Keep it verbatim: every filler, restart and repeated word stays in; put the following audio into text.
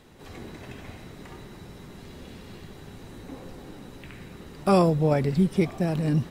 Oh boy, did he kick that in.